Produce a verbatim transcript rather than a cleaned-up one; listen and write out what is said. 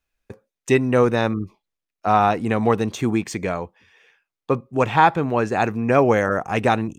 Didn't know them, uh, you know, more than two weeks ago. But what happened was out of nowhere, I got an